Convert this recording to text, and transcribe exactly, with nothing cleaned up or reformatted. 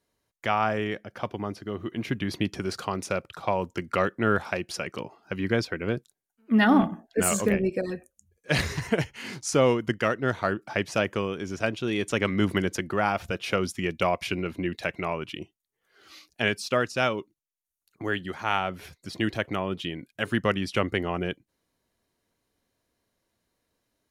guy a couple months ago who introduced me to this concept called the Gartner hype cycle. Have you guys heard of it? No, this no, is okay. going to be good. So the Gartner hype cycle is essentially, it's like a movement. It's a graph that shows the adoption of new technology. And it starts out where you have this new technology and everybody's jumping on it.